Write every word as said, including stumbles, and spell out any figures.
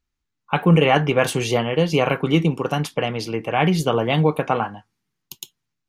Ha conreat diversos gèneres i ha recollit importants premis literaris de la llengua catalana.